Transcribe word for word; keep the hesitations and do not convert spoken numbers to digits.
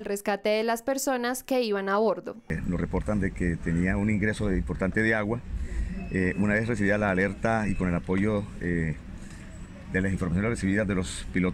el rescate de las personas que iban a bordo. Nos reportan de que tenía un ingreso importante de agua. Eh, una vez recibida la alerta y con el apoyo eh, de las informaciones recibidas de los pilotos